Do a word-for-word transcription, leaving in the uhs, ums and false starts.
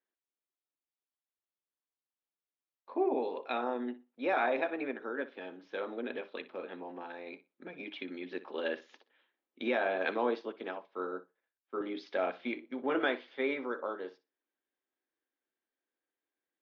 Cool. Um, yeah, I haven't even heard of him, so I'm gonna definitely put him on my my YouTube music list. Yeah, I'm always looking out for for new stuff. You, one of my favorite artists.